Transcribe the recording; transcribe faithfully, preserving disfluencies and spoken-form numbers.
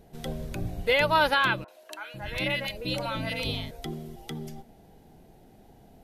देखो साहब, हम सवेरे दिन भीख मांग रही हैं।